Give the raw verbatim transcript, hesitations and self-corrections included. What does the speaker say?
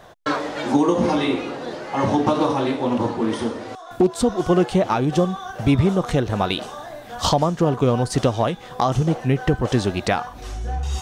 গৌৰৱশালী আৰু সৌভাগ্যশালী অনুভৱ কৰিছোঁ। উৎসৱ উপলক্ষে আয়োজন বিভিন্ন খেল ধেমালি, সমান্তৰালকৈ অনুষ্ঠিত হয় আধুনিক নৃত্য প্ৰতিযোগিতা।